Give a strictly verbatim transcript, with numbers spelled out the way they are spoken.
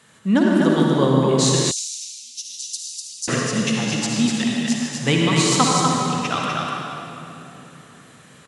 None of them alone is sufficient. Each has its defects. They must supplement each other.